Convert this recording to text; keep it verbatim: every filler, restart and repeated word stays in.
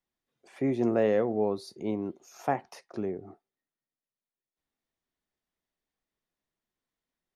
The fusion layer was in fact glue.